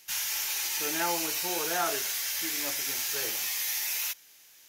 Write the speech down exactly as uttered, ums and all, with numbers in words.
So now when we pull it out, it's shooting up against there.